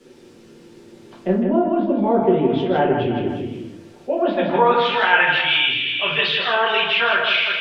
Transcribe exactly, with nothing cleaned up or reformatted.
And what was the marketing strategy? What was the growth strategy of this early church?